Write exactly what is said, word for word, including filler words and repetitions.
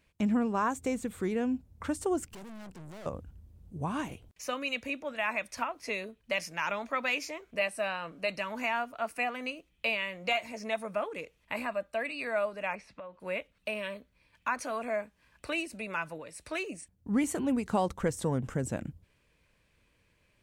In her last days of freedom, Crystal was getting on the road. Why? So many people that I have talked to that's not on probation, that's um that don't have a felony, and that has never voted. I have a thirty-year-old that I spoke with, and I told her, please be my voice, please. Recently, we called Crystal in prison.